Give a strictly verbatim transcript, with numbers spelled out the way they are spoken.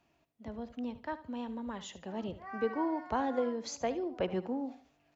да вот мне как моя мамаша говорит бегу падаю встаю побегу